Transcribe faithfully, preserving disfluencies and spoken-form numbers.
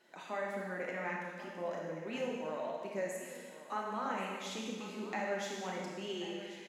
hard for her to interact with people in the real world, because online she could be whoever she wanted to be,